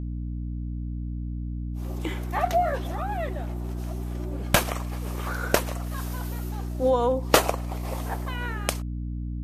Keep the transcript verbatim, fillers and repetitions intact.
Edward, run! Whoa.